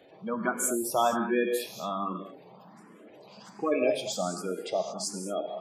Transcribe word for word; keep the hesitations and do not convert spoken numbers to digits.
no guts inside of it. Um, quite an exercise there to chop this thing up.